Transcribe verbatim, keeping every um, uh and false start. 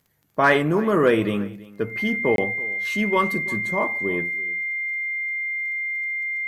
by enumerating the people she wanted to talk with.